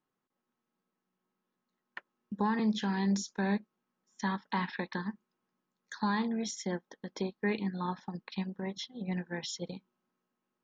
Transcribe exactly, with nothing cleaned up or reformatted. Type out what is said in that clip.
Born in Johannesburg, South Africa, Klein received a degree in law from Cambridge University.